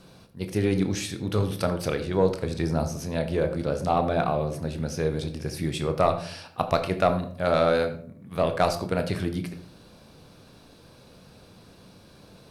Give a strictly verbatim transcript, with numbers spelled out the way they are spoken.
Někteří lidi už u toho zůstanou celý život, každý z nás asi nějaký takovýhle známe a snažíme se je vyřadit ze svého života. A pak je tam e, velká skupina těch lidí,